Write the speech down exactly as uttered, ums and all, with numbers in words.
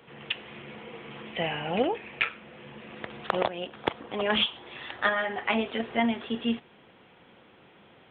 So, oh wait, anyway, um, I had just done a T T